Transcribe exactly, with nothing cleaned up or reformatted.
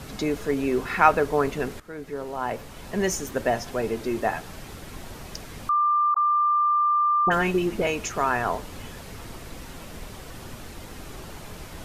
do for you, how they're going to improve your life. And this is the best way to do that. ninety day trial.